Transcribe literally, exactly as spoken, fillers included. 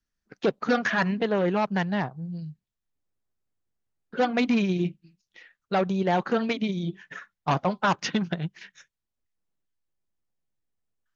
เก็บเครื่องคั้นไปเลยรอบนั้นน่ะอืมเครื่องไม่ดีเราดีแล้วเครื่องไม่ดีอ๋อต้องปรับใช่ไหม